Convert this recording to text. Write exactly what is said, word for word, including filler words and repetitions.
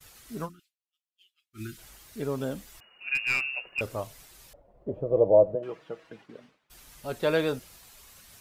इन्होंने इन्होंने था, इसी तरह बाद में भी एक्सेप्ट किया और चले गए।